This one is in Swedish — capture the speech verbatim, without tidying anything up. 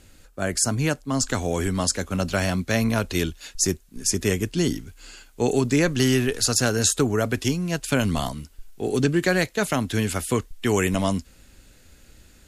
verksamhet man ska ha, hur man ska kunna dra hem pengar till sitt, sitt eget liv. Och, och det blir så att säga det stora betinget för en man. Och, och det brukar räcka fram till ungefär fyrtio år innan man